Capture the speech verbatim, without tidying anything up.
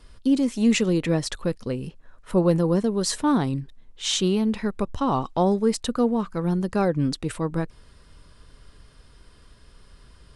Edith usually dressed quickly, for when the weather was fine, she and her papa always took a walk around the gardens before breakfast.